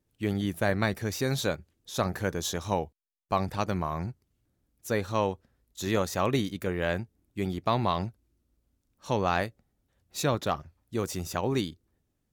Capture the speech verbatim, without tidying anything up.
愿意在麦克先生上课的时候帮他的忙。最后只有小李一个人愿意帮忙。后来校长又请小李